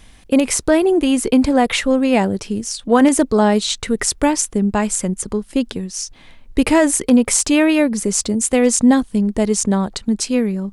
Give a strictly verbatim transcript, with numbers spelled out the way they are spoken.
In explaining these intellectual realities, one is obliged to express them by sensible figures, because in exterior existence there is nothing that is not material.